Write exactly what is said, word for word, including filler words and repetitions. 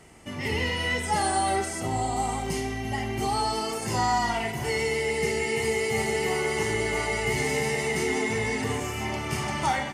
Here's our song that goes like this.